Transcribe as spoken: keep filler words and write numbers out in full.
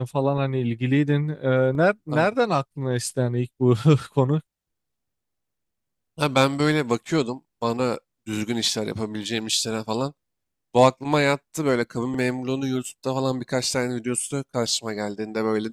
falan hani ilgiliydin. Ee, ner Ha. nereden aklına esti yani ilk bu konu? Ha, ben böyle bakıyordum bana düzgün işler yapabileceğim işlere falan. Bu aklıma yattı böyle kabin memurluğunu YouTube'da falan birkaç tane videosu karşıma geldiğinde böyle